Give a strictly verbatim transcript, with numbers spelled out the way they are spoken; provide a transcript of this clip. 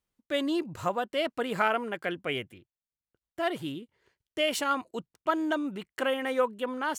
Company भवते परिहारं न कल्पयति, तर्हि तेषाम् उत्पन्नं विक्रयणयोग्यं नास्ति।